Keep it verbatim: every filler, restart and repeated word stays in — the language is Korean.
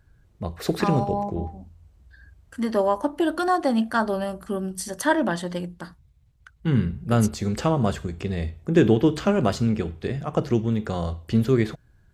막 속쓰린 것도 없고. 어. 근데 너가 커피를 끊어야 되니까 너는 그럼 진짜 차를 마셔야 되겠다. 음, 난 그치? 지금 차만 마시고 있긴 해. 근데 너도 차를 마시는 게 어때? 아까 들어보니까 빈속에